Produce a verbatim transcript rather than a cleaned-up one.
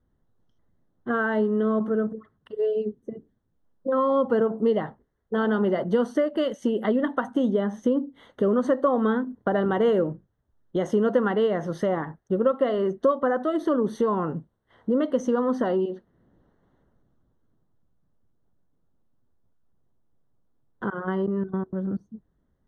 Ay, no, pero ¿por qué? No, pero mira, no, no, mira, yo sé que si hay unas pastillas, ¿sí? Que uno se toma para el mareo y así no te mareas, o sea, yo creo que todo, para todo hay solución. Dime que sí vamos a ir. Ay, no, pero no sé.